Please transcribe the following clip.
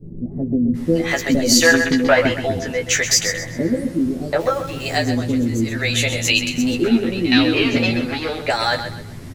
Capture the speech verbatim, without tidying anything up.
has been usurped by the ultimate trickster. Now Loki, as much as this iteration is a Disney property now, is a real god